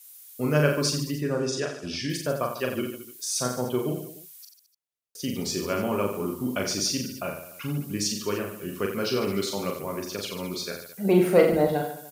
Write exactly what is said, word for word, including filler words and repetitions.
On a la possibilité d'investir juste à partir de cinquante euros. Donc c'est vraiment là pour le coup accessible à tous les citoyens. Et il faut être majeur, il me semble, pour investir sur l'Endosphère. Mais il faut être majeur.